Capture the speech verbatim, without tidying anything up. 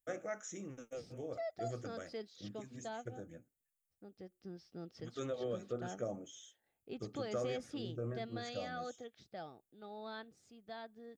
Bem, claro que sim, na boa. Então, Eu vou se não te também. sentes Entendo isso desconfortável, perfeitamente. se não te, se não te Eu sentes estou na boa, estou nas desconfortável. calmas. E Estou depois total e é assim, absolutamente nas também há calmas. outra questão. Não há necessidade